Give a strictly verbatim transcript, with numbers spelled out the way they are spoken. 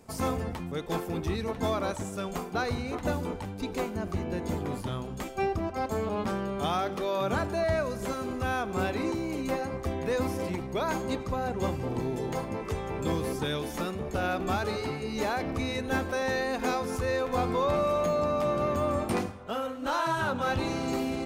Foi confundir o coração, daí então fiquei na vida de ilusão. Agora Deus, Ana Maria, Deus te guarde para o amor. No céu Santa Maria, aqui na terra o seu amor. Ana Maria,